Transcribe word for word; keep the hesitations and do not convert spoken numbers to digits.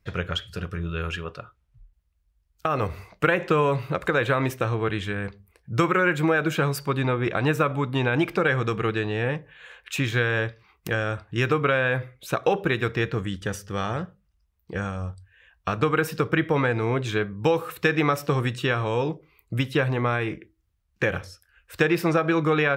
prekážky, ktoré prídu do jeho života. Áno, preto napríklad aj žalmista hovorí, že dobroreč moja duša Hospodinovi a nezabudni na niektorého dobrodenie, čiže je dobré sa oprieť o tieto víťazstvá a dobre si to pripomenúť, že Boh vtedy ma z toho vytiahol, vytiahne ma aj teraz. Vtedy som zabil Goliáta,